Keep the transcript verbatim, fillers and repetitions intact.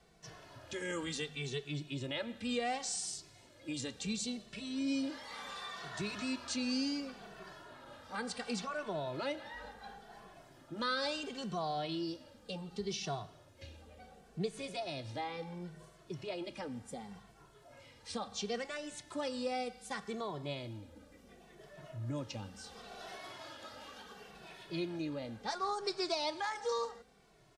Dude, he's, a, he's, a, he's an M P S, he's a T C P, D D T, and he's got them all, right? My little boy into the shop. Missus Evans is behind the counter. Thought she'd have a nice, quiet Saturday morning. No chance. In he went. Hello, Missus Evans.